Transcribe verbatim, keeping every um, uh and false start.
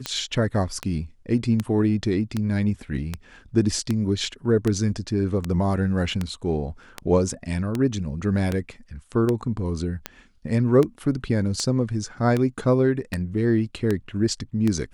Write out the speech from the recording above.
Tchaikovsky, eighteen forty to eighteen ninety-three, the distinguished representative of the modern Russian school, was an original, dramatic, and fertile composer, and wrote for the piano some of his highly colored and very characteristic music.